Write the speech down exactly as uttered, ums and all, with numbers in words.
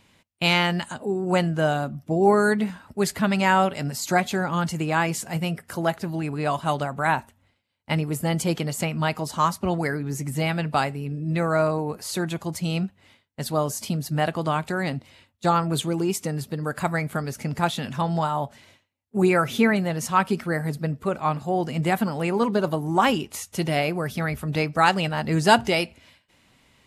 And when the board was coming out and the stretcher onto the ice, I think collectively we all held our breath. And he was then taken to Saint Michael's Hospital, where he was examined by the neurosurgical team, as well as team's medical doctor. And John was released and has been recovering from his concussion at home, while we are hearing that his hockey career has been put on hold indefinitely. A little bit of a light today. We're hearing from Dave Bradley in that news update.